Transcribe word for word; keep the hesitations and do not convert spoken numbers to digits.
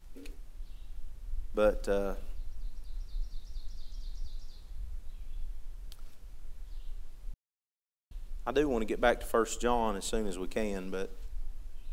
But uh, I do want to get back to First John as soon as we can, but